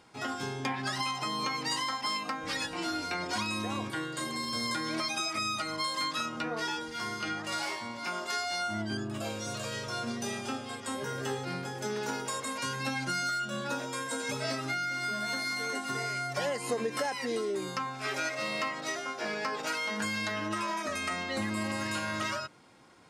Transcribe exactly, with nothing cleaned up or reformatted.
Eso, mi Capi.